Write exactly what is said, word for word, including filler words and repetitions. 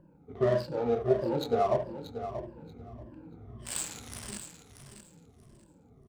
Press this now, this now, this now.